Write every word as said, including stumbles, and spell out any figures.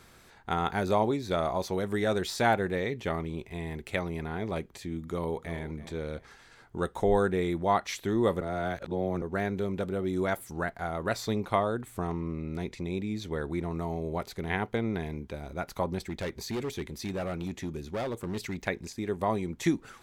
Uh, as always, uh, also every other Saturday, Johnny and Kelly and I like to go and uh, record a watch-through of a, a random W W F re- uh, wrestling card from nineteen eighties where we don't know what's going to happen, and uh, that's called Mystery Titans Theater, so you can see that on YouTube as well. Look for Mystery Titans Theater Volume two.